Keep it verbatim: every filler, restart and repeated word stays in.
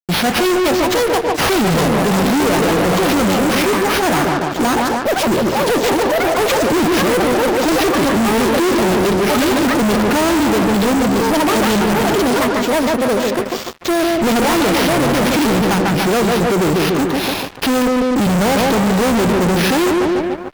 facendo facendo sempre dell'idea della persona sarà la comunicali del bisogno di scuola tedesca che le medaglie sono vicine al filosofo tedesco che il nostro bisogno di conoscenza